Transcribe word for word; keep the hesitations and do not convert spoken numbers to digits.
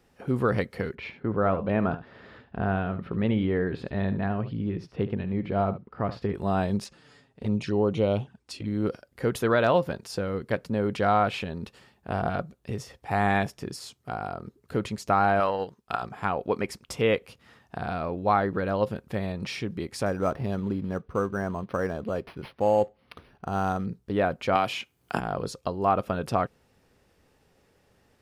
Hoover head coach, Hoover, Alabama, um, for many years. And now he is taking a new job across state lines in Georgia to coach the Red Elephants. So got to know Josh and uh, his past, his um, coaching style, um, how what makes him tick, uh, why Red Elephant fans should be excited about him leading their program on Friday Night Lights this fall. Um, but yeah, Josh uh, was a lot of fun to talk